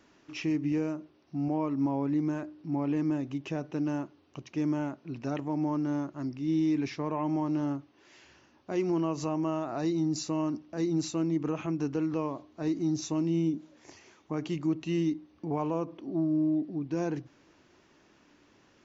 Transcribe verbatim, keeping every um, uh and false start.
çêbiye mal mawalî me malê me gî ketine qıçkê me li derve mane em gî li şarê mane ey munazeme ey însan ey însanî bi rehem di dil da ey însanî wekî gotî welat û der